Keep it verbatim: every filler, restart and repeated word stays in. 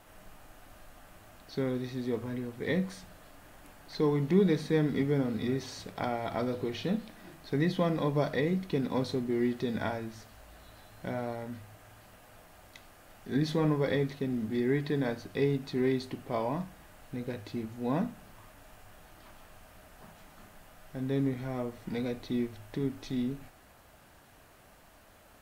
So this is your value of x. So we do the same even on this uh, other question. So this one over eight can also be written as um, this one over eight can be written as eight raised to power negative one, and then we have negative two t